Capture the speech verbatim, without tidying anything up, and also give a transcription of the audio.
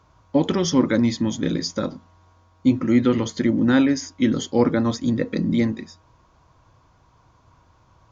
Otros organismos del Estado, incluidos los tribunales y los órganos independientes.